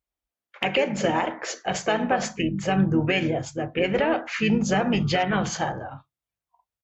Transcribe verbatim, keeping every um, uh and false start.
Aquests arcs estan bastits amb dovelles de pedra fins a mitjana alçada.